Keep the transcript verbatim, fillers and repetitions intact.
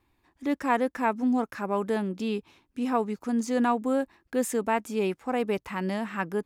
रोखा रोखा बुंहरखाबावदों दि बिहाव बिखुनजोनावबो गोसो बादियै फरायबाय थानो हागोत